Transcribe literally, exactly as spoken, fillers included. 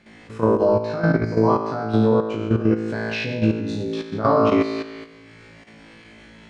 for a long time, because a lot of times in order to really affect change with these new technologies,